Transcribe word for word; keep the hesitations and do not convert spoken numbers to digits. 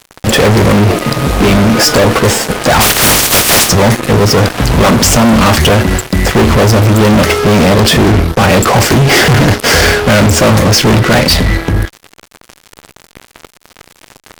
to everyone being stoked with the festival. It was a lump sum after three quarters of a year not being able to buy a coffee. um, so it was really great.